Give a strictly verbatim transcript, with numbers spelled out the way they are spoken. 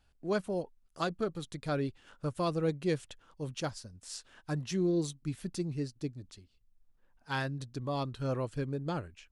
Wherefore I purpose to carry her father a gift of jacinths and jewels befitting his dignity, and demand her of him in marriage.